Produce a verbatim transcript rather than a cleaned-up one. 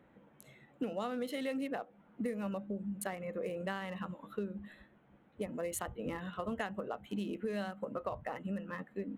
หนูว่ามันไม่ใช่เรื่องที่แบบดึงเอามาภูมิใจในตัวเองได้นะคะหมอคืออย่างบริษัทอย่างเงี้ยค่ะเขาต้องการผลลัพธ์ที่ดีเพื่อผลประกอบการที่มันมากขึ้น